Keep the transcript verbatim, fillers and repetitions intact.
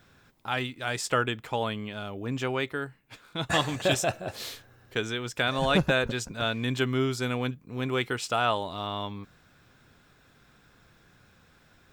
I I started calling uh, Winja Waker, um, just because it was kind of like that, just uh, ninja moves in a Wind, Wind Waker style. Um,